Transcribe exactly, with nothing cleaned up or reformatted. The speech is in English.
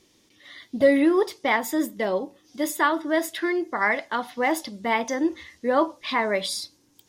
The route passes through the south-western part of West Baton Rouge Parish.